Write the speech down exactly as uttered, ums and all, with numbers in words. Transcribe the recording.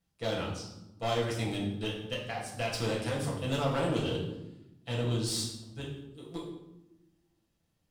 go nuts, buy everything, and that, that, that's, that's where that came from. And then I ran with it, and it was, but